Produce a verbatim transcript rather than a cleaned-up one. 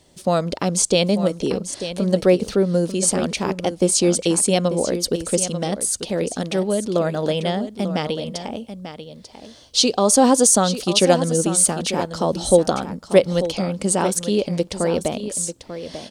Formed I'm Standing Formed, With You standing from the Breakthrough you. Movie the soundtrack Breakthrough at this year's A C M Awards with Chrissy Metz, Carrie Underwood, Lauren Elena, and Maddie and Tay. She also has a song she featured on the movie's soundtrack called Hold On, written with Karen Kozowski and Victoria Banks.